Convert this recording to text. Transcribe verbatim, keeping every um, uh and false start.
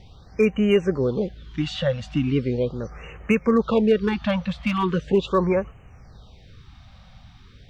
eighty years ago, right? This child is still living right now. People who come here at night trying to steal all the things from here.